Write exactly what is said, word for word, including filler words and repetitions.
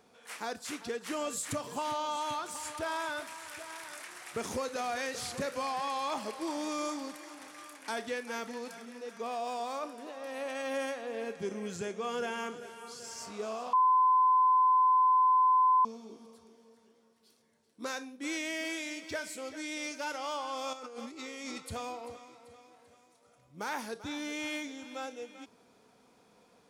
هرچی که جز تو خواستم به خدا اشتباه بود، اگه نبود نگاهت روزگارم سیاه بود. من بی کس و بی قرار بی تا مهدی من بی